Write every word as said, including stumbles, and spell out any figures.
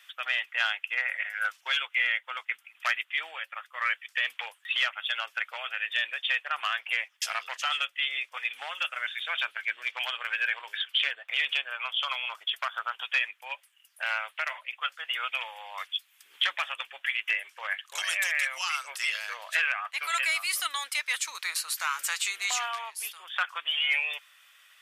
giustamente anche eh, quello che quello che fai di più è trascorrere più tempo sia facendo altre cose, leggendo eccetera, ma anche rapportandoti con il mondo attraverso i social, perché è l'unico modo per vedere quello che succede. Io in genere non sono uno che ci passa tanto tempo, eh, però in quel periodo ci ho passato un po' più di tempo, ecco. Come tutti quanti, ho visto, eh. esatto. E quello esatto. che hai visto non ti è piaciuto in sostanza, ci dici? Ma ho visto un sacco di un,